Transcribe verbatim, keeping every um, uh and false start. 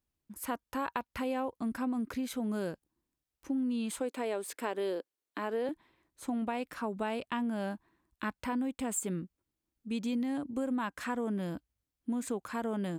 सातथा आठथायाव ओंखाम ओंख्रि सङो, फुंनि सयथायाव सिखारो आरो संबाय खावबाय आङो आठथा नयथासिम। बिदिनो बोरमा खार'नो, मोसौ खार'नो।